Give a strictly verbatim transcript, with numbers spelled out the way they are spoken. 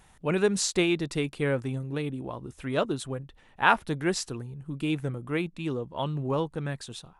One of them stayed to take care of the young lady, while the three others went after Gristaline, who gave them a great deal of unwelcome exercise.